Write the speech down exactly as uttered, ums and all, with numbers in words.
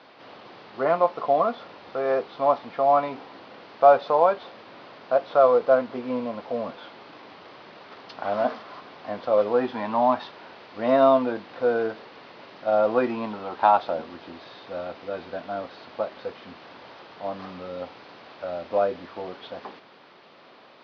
round off the corners, so it's nice and shiny both sides. That's so it don't dig in in the corners. And, that, and so it leaves me a nice rounded curve uh, leading into the ricasso, which is, uh, for those who don't know, it's the flap section on the uh, blade before it's stacked.